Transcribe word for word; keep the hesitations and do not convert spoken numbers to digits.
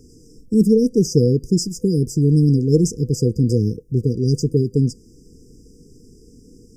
And if you like the show, please subscribe so you'll know when the latest episode comes out. We've got lots of great things